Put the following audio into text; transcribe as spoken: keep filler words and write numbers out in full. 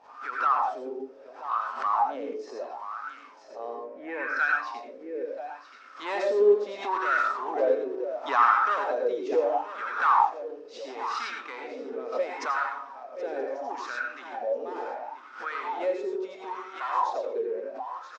有大叔，麻念一次啊。好，一二三，请。一二三，请。耶稣基督的仆人雅各的弟兄犹大，写信给你们费章，在父神里蒙爱，为耶稣基督保守的人。